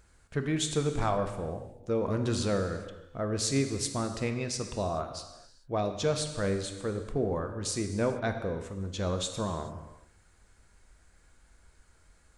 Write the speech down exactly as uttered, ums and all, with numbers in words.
Tributes to the powerful, though undeserved, are received with spontaneous applause, while just praise for the poor receive no echo from the jealous throng.